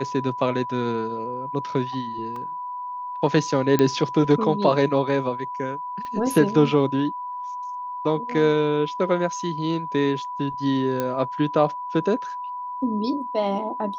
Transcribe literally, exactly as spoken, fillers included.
essayer de parler de notre vie euh, professionnelle et surtout de Oui, comparer nos rêves avec euh, ouais, c'est celles vrai. d'aujourd'hui. Donc, Ouais. euh, je te remercie, Hint, et je te dis euh, à plus tard, peut-être. Oui, ben, à